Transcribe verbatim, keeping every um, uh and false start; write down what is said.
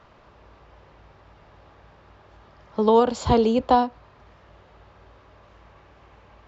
лор салита